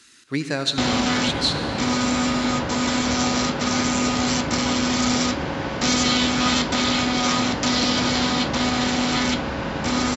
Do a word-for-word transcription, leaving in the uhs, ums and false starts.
Three thousand dollars, he said.